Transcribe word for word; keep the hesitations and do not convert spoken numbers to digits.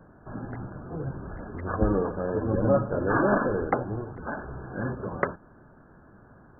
נכון, אבל...